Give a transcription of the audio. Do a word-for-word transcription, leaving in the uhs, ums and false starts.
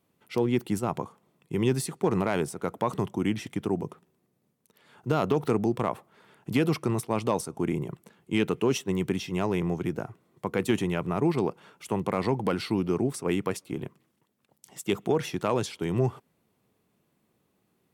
Шел едкий запах, и мне до сих пор нравится, как пахнут курильщики трубок. Да, доктор был прав. Дедушка наслаждался курением, и это точно не причиняло ему вреда, пока тетя не обнаружила, что он прожег большую дыру в своей постели. С тех пор считалось, что ему